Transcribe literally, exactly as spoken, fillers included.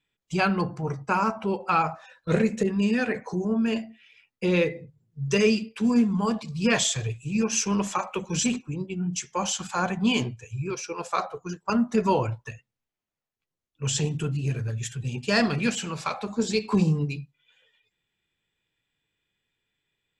ti hanno portato a ritenere come eh, dei tuoi modi di essere. Io sono fatto così, quindi non ci posso fare niente. Io sono fatto così. Quante volte lo sento dire dagli studenti? Eh, ma io sono fatto così, quindi...